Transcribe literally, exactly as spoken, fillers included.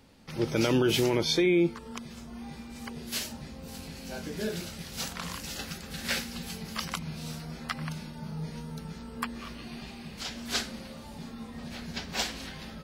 with the numbers you want to see. Happy good.